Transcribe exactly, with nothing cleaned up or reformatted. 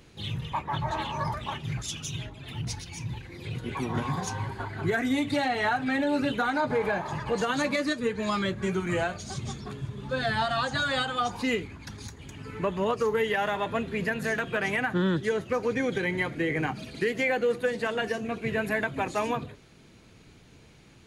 यार ये क्या है यार, मैंने तो सिर्फ दाना फेंका है, वो दाना कैसे फेंकूंगा मैं इतनी दूर यार। तो यार आ जाओ यार वापसी, बस बहुत हो गई यार। अब अपन पिजन सेटअप करेंगे ना, ये उस पर खुद ही उतरेंगे। अब देखना, देखिएगा दोस्तों, इंशाल्लाह जल्द मैं पिजन सेटअप करता हूँ।